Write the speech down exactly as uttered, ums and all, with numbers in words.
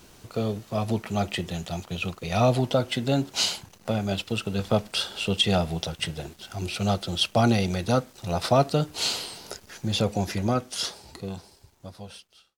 că a avut un accident. Am crezut că ea a avut accident, după aia mi-a spus că de fapt soția a avut accident. Am sunat în Spania imediat, la fată, și mi s-a confirmat că a fost